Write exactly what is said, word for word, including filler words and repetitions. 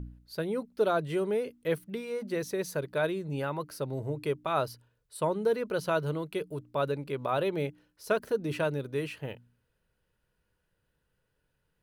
संयुक्त राज्यों में एफ़डीए जैसे सरकारी नियामक समूहों के पास सौंदर्य प्रसाधनों के उत्पादन के बारे में सख्त दिशानिर्देश हैं।